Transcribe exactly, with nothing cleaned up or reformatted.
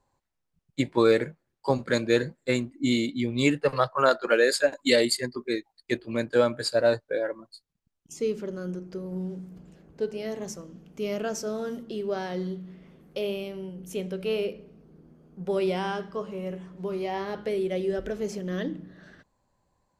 y poder comprender e, y, y unirte más con la naturaleza, y ahí siento que, que tu mente va a empezar a despegar más. Sí, Fernando, tú, tú tienes razón. Tienes razón, igual em, siento que voy a coger, voy a pedir ayuda profesional